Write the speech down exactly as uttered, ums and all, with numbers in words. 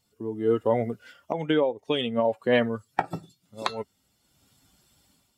real good. So I'm gonna I'm gonna do all the cleaning off camera. I don't want